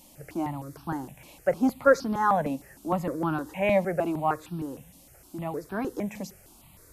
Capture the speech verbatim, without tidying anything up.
the piano and playing. But his personality wasn't one of, hey, everybody watch me. You know, it was very interesting.